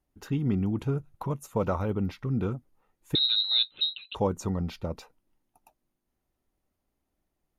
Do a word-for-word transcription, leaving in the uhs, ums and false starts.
Triminute kurz vor der halben Stunde finden Kreuzungen statt.